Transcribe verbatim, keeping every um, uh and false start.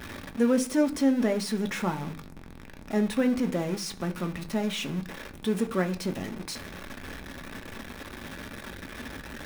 There were still ten days to the trial, and twenty days, by computation, to the great event.